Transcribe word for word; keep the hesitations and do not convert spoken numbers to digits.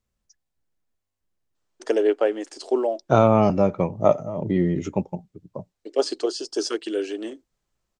qu'elle avait pas aimé, c'était trop lent. Ah, d'accord. Ah, ah, oui, oui, je comprends. Je comprends. Je sais pas si toi aussi c'était ça qui l'a gêné.